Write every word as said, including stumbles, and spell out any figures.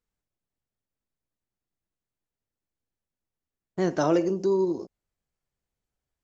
হ্যাঁ, তাহলে কিন্তু